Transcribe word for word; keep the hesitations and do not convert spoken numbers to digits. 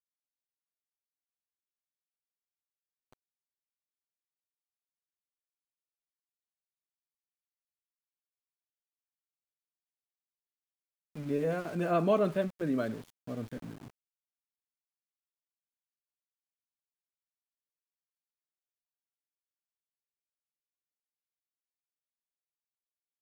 Ja, ne, Modern Family meine ich. Modern Family.